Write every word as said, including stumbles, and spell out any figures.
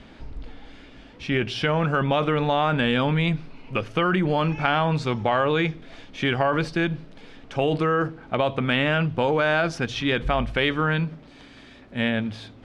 She had shown her mother-in-law, Naomi, the thirty-one pounds of barley she had harvested, told her about the man, Boaz, that she had found favor in, and